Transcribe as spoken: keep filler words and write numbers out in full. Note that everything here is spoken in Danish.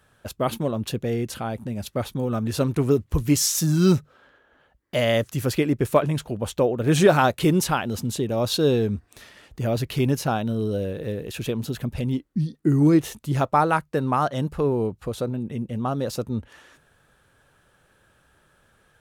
af spørgsmål om tilbagetrækning, af spørgsmål om, ligesom du ved, på vis side af de forskellige befolkningsgrupper står der. Det synes jeg har kendetegnet sådan set også, øh, det har også kendetegnet øh, Socialdemokratiets kampagne i øvrigt. De har bare lagt den meget an på, på sådan en, en meget mere sådan